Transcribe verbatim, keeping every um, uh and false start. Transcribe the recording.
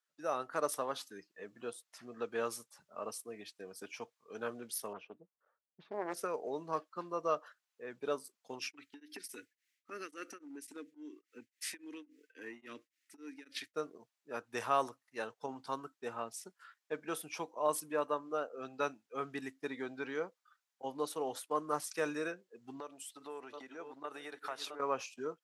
Bir de Ankara Savaşı dedik. E, biliyorsun Timur'la Beyazıt arasında geçti mesela çok önemli bir savaş o da. Ama mesela onun hakkında da e, biraz konuşmak gerekirse kanka zaten mesela bu e, Timur'un e, yaptığı gerçekten ya dehalık yani komutanlık dehası. Ya biliyorsun çok az bir adamla önden ön birlikleri gönderiyor. Ondan sonra Osmanlı askerleri e, bunların üstüne doğru geliyor. Bunlar da geri kaçmaya başlıyor.